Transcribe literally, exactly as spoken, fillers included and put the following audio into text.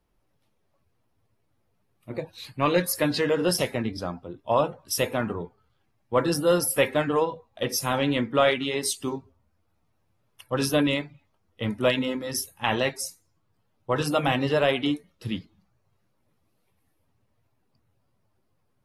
Okay. Now let's consider the second example or second row. What is the second row? It's having employee I D is two. What is the name? Employee name is Alex. What is the manager I D? three.